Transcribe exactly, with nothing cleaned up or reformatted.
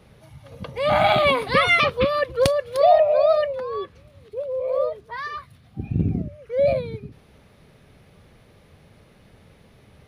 Food, food, food, food, food. Food pa.